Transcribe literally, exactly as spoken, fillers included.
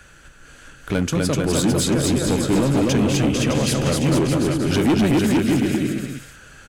Klęcząca pozycja i pochylone części ciała sprawiły, że w jednej chwili